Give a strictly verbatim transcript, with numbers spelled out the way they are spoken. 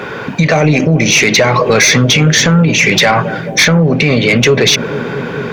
意大利物理学家和神经生理学家生物电研究的